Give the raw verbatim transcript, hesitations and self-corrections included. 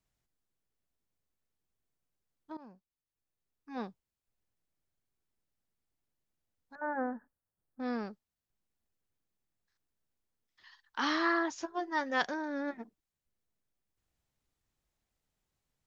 うん。うん。うん。うん。ああ、そうなんだ。うんうん。